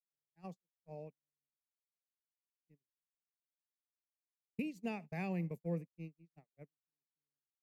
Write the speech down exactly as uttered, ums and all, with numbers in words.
house of Saul. He's not bowing before the king. He's not reverencing the king.